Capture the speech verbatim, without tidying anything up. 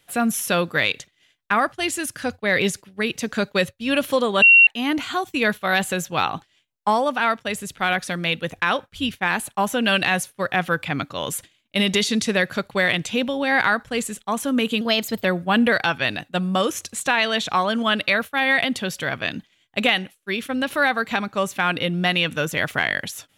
Sounds so great. Our Place's cookware is great to cook with, beautiful to look at, and healthier for us as well. All of Our Place's products are made without P FAS, also known as forever chemicals. In addition to their cookware and tableware, Our Place is also making waves with their Wonder Oven, the most stylish all-in-one air fryer and toaster oven. Again, free from the forever chemicals found in many of those air fryers.